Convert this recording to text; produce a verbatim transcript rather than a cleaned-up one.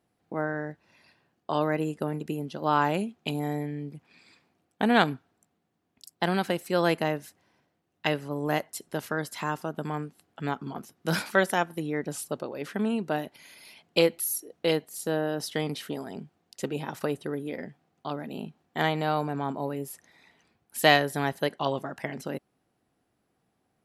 we're already going to be in July, and I don't know. I don't know if I feel like I've I've let the first half of the month, I'm not month, the first half of the year just slip away from me, but it's it's a strange feeling to be halfway through a year already. And I know my mom always says, and I feel like all of our parents always